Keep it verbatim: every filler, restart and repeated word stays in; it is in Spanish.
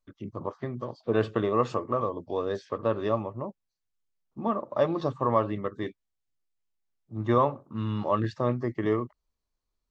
el quince por ciento, pero es peligroso, claro, lo puedes perder, digamos, ¿no? Bueno, hay muchas formas de invertir. Yo, mm, honestamente, creo